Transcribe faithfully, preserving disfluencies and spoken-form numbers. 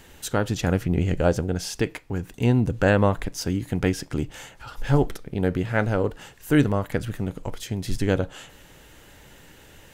Subscribe to the channel if you're new here, guys. I'm going to stick within the bear market so you can basically help, you know, be handheld through the markets. We can look at opportunities together.